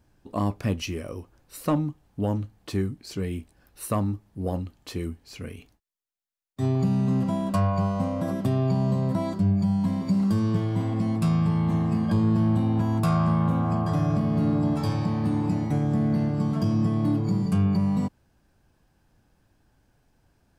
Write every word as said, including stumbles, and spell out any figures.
arpeggio, thumb one, two, three, thumb one, two, three.